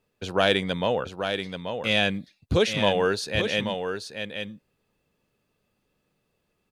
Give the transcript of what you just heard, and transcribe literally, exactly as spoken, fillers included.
riding the mowers, riding the mower, and push and mowers and, push and mowers and and